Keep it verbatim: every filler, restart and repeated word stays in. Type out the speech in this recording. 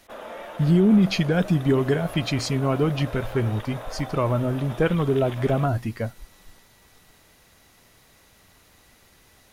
Gli unici dati biografici sino ad oggi pervenuti si trovano all'interno della "Grammatica".